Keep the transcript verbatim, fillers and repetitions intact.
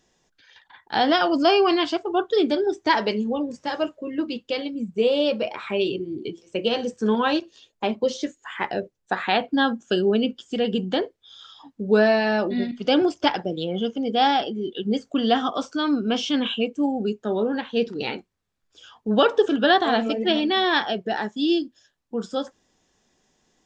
آه لا والله، وانا شايفه برضو ان ده المستقبل، يعني هو المستقبل كله بيتكلم ازاي بقى حي... الذكاء الاصطناعي هيخش في ح... في حياتنا في جوانب كتيره جدا. و... مم. وده المستقبل، يعني شايفه ان ده ال- الناس كلها اصلا ماشيه ناحيته وبيتطوروا ناحيته يعني. وبرضه في البلد على ايوه دي فكره حقيقة. هنا بقى فيه كورسات